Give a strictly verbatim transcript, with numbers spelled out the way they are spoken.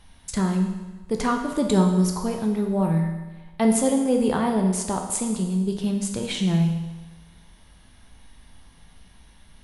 This time, the top of the dome was quite underwater, and suddenly the island stopped sinking and became stationary.